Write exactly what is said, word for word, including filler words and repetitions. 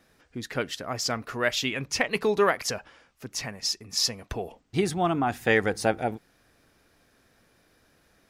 who's coached at Isam Qureshi and technical director for tennis in Singapore. He's one of my favorites. I've, I've